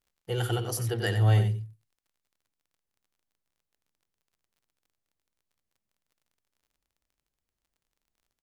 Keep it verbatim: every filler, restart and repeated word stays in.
ايه اللي خلاك اصلا تبدأ الهواية دي؟